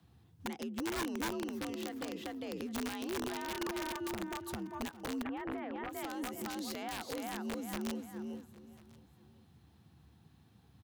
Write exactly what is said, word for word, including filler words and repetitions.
Na edwuma mu hwehwɛ dɛ hwɛ dɛ edwuma yi no bottom na onya dɛ wasan share a ozimu